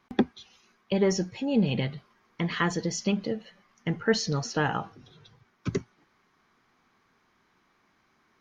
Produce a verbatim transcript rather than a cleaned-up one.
It is opinionated and has a distinctive and personal style.